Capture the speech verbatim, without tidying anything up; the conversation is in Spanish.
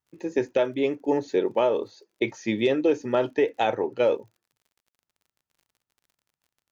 Los dientes están bien conservados, exhibiendo esmalte arrugado.